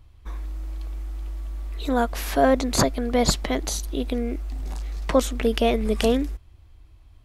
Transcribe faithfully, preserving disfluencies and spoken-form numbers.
You're like third and second best pets you can possibly get in the game.